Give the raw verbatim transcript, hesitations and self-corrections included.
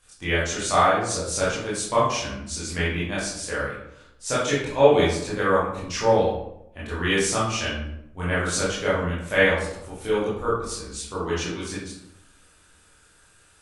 The exercise of such of its functions as may be necessary, subject always to their own control, and to reassumption whenever such government fails to fulfill the purposes for which it was its